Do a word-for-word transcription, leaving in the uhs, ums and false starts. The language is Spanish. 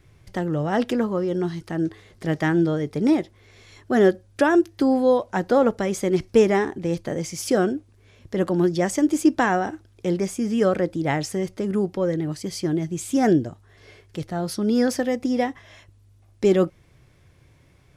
global que los gobiernos están tratando de tener. Bueno, Trump tuvo a todos los países en espera de esta decisión, pero como ya se anticipaba, él decidió retirarse de este grupo de negociaciones diciendo que Estados Unidos se retira, pero